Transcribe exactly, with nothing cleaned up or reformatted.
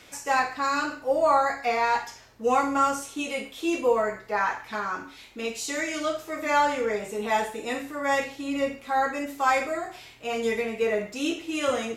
dot com or at warm mouse heated keyboard dot com. Make sure you look for ValueRaise. It has the infrared heated carbon fiber, and you're going to get a deep healing